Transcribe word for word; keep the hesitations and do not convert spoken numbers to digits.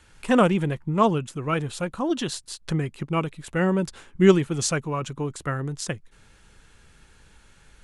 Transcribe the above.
cannot even acknowledge the right of psychologists to make hypnotic experiments merely for the psychological experiment's sake.